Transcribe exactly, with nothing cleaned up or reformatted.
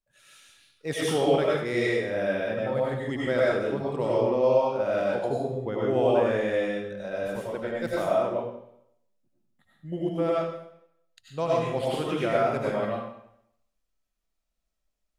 e scopre che eh, nel momento in cui perde il controllo eh, o comunque vuole eh, fortemente farlo, muta non in mostro gigante ma